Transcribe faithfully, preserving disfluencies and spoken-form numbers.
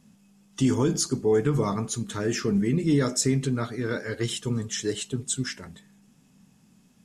Die Holzgebäude waren zum Teil schon wenige Jahrzehnte nach ihrer Errichtung in schlechtem Zustand.